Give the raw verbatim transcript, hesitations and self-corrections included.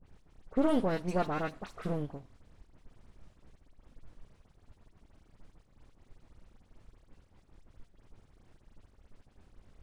그런 거야. 네가 말한 딱 그런 거.